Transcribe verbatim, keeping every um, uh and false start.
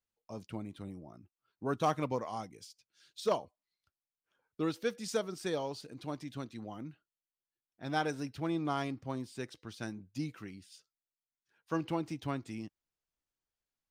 of twenty twenty-one. We're talking about August. So there was fifty-seven sales in twenty twenty-one, and that is a twenty-nine point six percent decrease from twenty twenty.